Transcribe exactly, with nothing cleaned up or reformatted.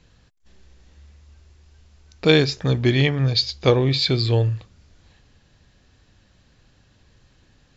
тест на беременность второй сезон